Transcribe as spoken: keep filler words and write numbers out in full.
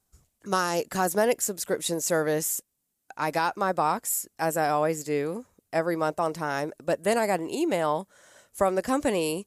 my cosmetic subscription service, I got my box, as I always do, every month on time. But then I got an email from the company